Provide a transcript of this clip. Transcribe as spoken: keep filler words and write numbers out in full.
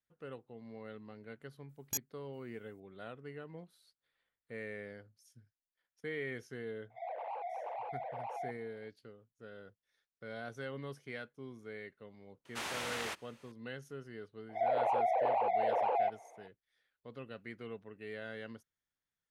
pero como el mangaka es un poquito irregular, digamos. Eh, sí, sí, sí, sí, de hecho, se, se hace unos hiatus de como quién sabe cuántos meses y después dice, ah, ¿sabes qué? Pues voy a sacar este otro capítulo porque ya, ya me